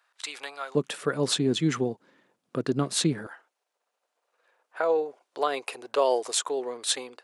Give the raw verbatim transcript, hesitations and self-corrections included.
That evening I looked for Elsie as usual, but did not see her. How blank and dull the schoolroom seemed.